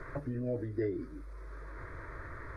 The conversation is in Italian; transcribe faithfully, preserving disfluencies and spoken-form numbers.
i nuovi dei.